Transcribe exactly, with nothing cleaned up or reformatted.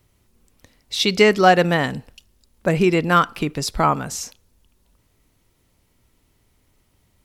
She did let him in, but he did not keep his promise.